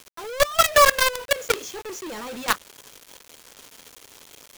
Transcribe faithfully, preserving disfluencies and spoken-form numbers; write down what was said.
โอ้ยโดนน้ำเป็นสีเชื่อเป็นสีอะไรดีอะ